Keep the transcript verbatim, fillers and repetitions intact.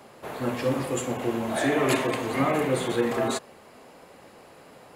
Znači ono što smo komunicirali, što smo znali da su zainteresirani